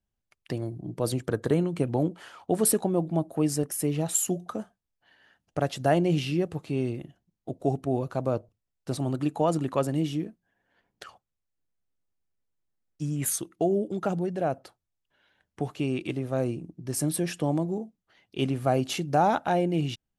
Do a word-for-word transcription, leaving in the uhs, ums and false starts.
Tem um, um pozinho de pré-treino que é bom. Ou você come alguma coisa que seja açúcar pra te dar energia, porque o corpo acaba transformando glicose, glicose é energia. Isso. Ou um carboidrato, porque ele vai descer no seu estômago, ele vai te dar a energia.